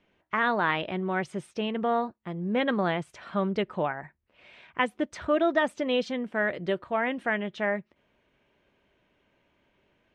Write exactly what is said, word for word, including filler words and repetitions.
ally in more sustainable and minimalist home decor. As the total destination for decor and furniture,